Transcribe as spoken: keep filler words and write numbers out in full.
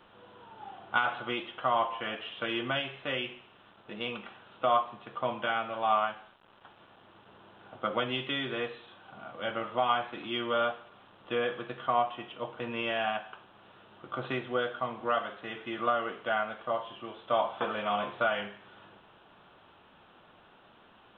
out of each cartridge. So you may see the ink starting to come down the line. But when you do this, uh, we advise that you uh, do it with the cartridge up in the air, because these work on gravity. If you lower it down, the cartridge will start filling on its own.